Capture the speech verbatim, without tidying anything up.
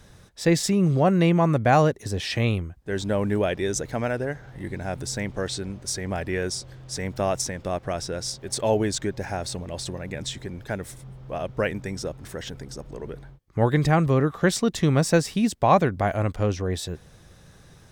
say seeing one name on the ballot is a shame. There's no new ideas that come out of there. You're going to have the same person, the same ideas, same thoughts, same thought process. It's always good to have someone else to run against. You can kind of uh, brighten things up and freshen things up a little bit. Morgantown voter Chris Latuma says he's bothered by unopposed races.